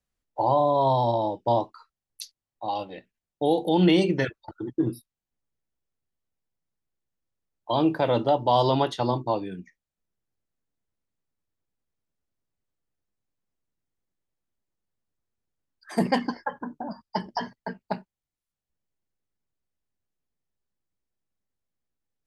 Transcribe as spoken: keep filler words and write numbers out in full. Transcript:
Aa bak abi. O, o neye gider biliyor musun? Ankara'da bağlama çalan pavyoncu.